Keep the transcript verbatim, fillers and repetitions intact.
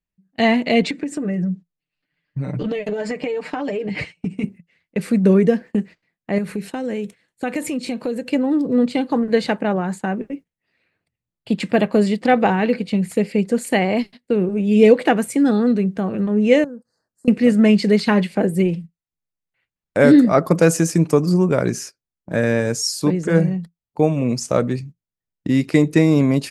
É, é tipo isso mesmo. O É. negócio é que aí eu falei, né? Eu fui doida. Aí eu fui e falei. Só que assim, tinha coisa que não, não tinha como deixar pra lá, sabe? Que tipo era coisa de trabalho, que tinha que ser feito certo. E eu que tava assinando, então eu não ia simplesmente deixar de fazer. É, acontece isso em todos os lugares. É Pois super é. comum, sabe? E quem tem em mente